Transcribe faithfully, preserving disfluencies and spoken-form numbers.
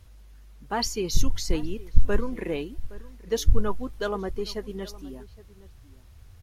Va ser succeït per un rei desconegut de la mateixa dinastia.